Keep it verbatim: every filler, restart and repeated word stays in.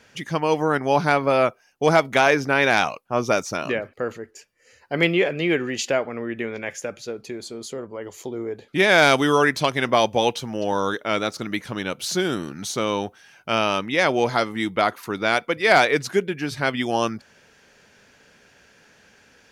You come over and we'll have a we'll have guys' night out. How's that sound? Yeah, perfect. I mean, you and you had reached out when we were doing the next episode too, so it was sort of like a fluid. Yeah, we were already talking about Baltimore. Uh, that's going to be coming up soon. So, um, yeah, we'll have you back for that. But yeah, it's good to just have you on.